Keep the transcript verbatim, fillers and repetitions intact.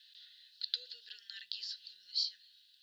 кто выбрал наргиз в голосе